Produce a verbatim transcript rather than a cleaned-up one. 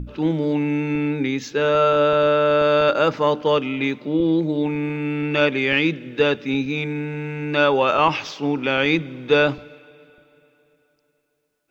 النساء فطلقوهن لعدتهن وأحصوا العدة